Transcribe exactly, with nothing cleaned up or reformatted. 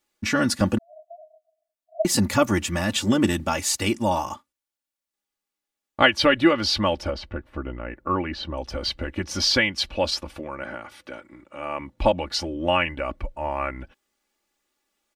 Insurance company and coverage match limited by state law. All right, so I do have a smell test pick for tonight, early smell test pick. It's the Saints plus the four and a half, Denton. Um, Publix lined up on